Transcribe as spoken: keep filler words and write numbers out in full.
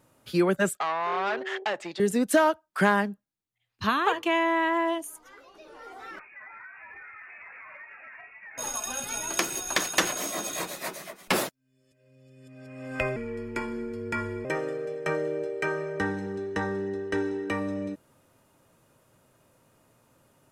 Here with us on A Teachers Who Talk Crime podcast.